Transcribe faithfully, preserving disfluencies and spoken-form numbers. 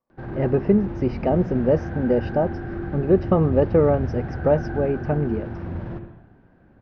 Er befindet sich ganz im Westen der Stadt und wird vom Veterans Expressway tangiert.